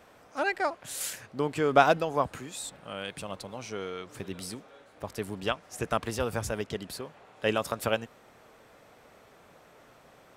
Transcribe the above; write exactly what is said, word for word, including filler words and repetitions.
Ah d'accord. Donc euh, bah, hâte d'en voir plus. Euh, et puis en attendant, je vous fais des bisous. Portez-vous bien. C'était un plaisir de faire ça avec Calypso. Là, il est en train de faire une...